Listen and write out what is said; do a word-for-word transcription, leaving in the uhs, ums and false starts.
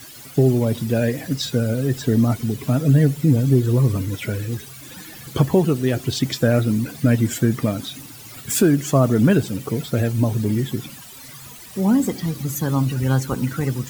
all the way today. It's uh, it's a remarkable plant, and there, you know, there's a lot of them in Australia. There's purportedly up to six thousand native food plants. Food, fibre and medicine, of course, they have multiple uses. Why has it taken us so long to realise what incredible